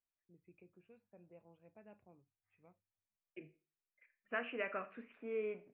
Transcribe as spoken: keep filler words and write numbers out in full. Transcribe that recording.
mais c'est quelque chose, ça me dérangerait pas d'apprendre, tu vois? Et ça, je suis d'accord. Tout ce qui est